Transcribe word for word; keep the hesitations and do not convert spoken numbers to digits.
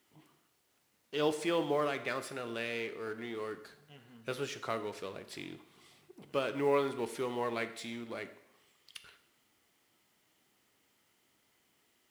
it'll feel more like downtown L A or New York. Mm-hmm. That's what Chicago will feel like to you. But New Orleans will feel more like to you like